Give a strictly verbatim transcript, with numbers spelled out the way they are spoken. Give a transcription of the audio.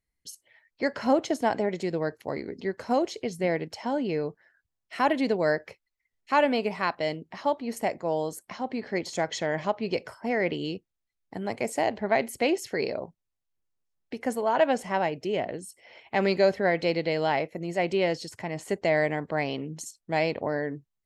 Your coach is not there to do the work for you. Your coach is there to tell you how to do the work, how to make it happen, help you set goals, help you create structure, help you get clarity. And like I said, provide space for you. Because a lot of us have ideas and we go through our day-to-day life and these ideas just kind of sit there in our brains, right? Or